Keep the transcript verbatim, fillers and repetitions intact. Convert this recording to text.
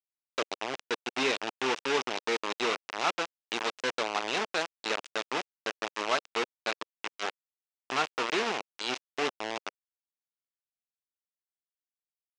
потому что тебе ничего сложного для этого делать не надо, и вот с этого момента я расскажу, как развивать только его. В наше время есть очень много